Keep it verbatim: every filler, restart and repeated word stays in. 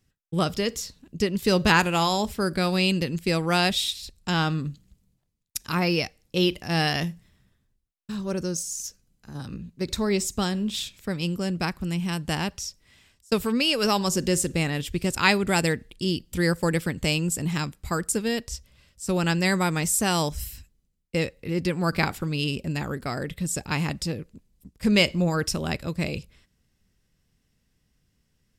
Loved it. Didn't feel bad at all for going. Didn't feel rushed. Um, I ate a, oh, what are those, um, Victoria Sponge from England back when they had that. So for me, it was almost a disadvantage because I would rather eat three or four different things and have parts of it. So when I'm there by myself, it, it didn't work out for me in that regard because I had to commit more to like, okay,